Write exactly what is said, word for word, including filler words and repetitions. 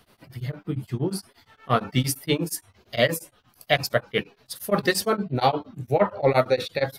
we have to use uh, these things as expected. So for this one, now what all are the steps